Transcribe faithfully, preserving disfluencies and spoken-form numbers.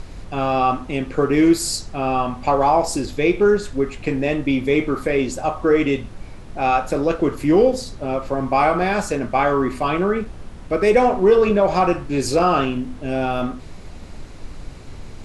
um, and produce um, pyrolysis vapors, which can then be vapor phased, upgraded uh, to liquid fuels uh, from biomass in a biorefinery. But they don't really know how to design um,